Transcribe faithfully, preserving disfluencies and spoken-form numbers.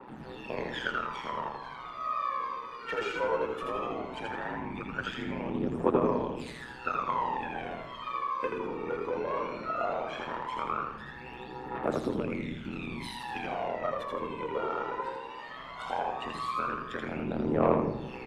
چشمان تو که رنگ پشیمانی خداست در آینه بدون گمان آشکار شود. از تو بعید نیست قیامت کنی و بعد خاکستر جهنمیان